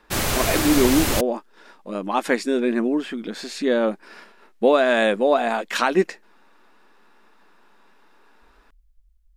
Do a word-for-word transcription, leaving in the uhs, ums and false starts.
og alle mulige unge over, og jeg er meget fascineret af den her motorcykel, og så siger jeg, hvor er, hvor er krallet?